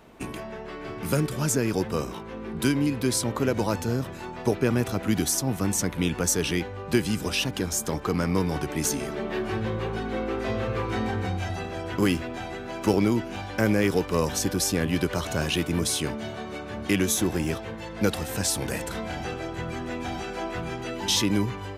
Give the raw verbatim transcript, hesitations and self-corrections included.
vingt-trois aéroports, deux mille deux cents collaborateurs pour permettre à plus de cent vingt-cinq mille passagers de vivre chaque instant comme un moment de plaisir. Oui, pour nous, un aéroport, c'est aussi un lieu de partage et d'émotion. Et le sourire, notre façon d'être. Chez nous,